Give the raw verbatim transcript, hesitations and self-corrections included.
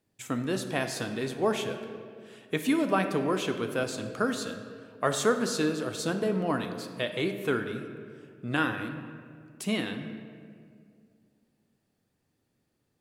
from this past Sunday's worship. If you would like to worship with us in person, our services are Sunday mornings at eight thirty, nine, ten,